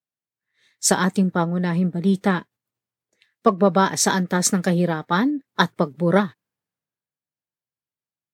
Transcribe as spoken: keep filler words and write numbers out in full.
Sa ating pangunahing balita, pagbaba sa antas ng kahirapan at pagbura.